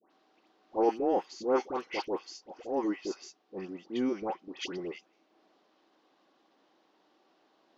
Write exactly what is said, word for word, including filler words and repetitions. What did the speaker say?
Our mosques welcome travelers of all races, and we do not discriminate.